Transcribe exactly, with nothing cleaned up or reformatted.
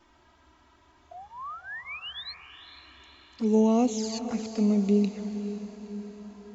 луаз автомобиль